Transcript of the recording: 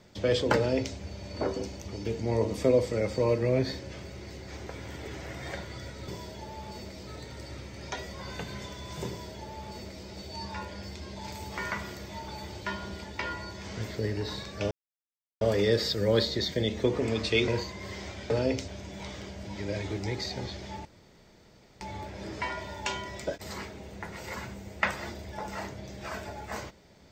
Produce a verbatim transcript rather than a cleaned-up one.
Special today, a bit more of a filler for our fried rice. Actually this, oh yes, the rice just finished cooking with cheese today. Give that a good mix.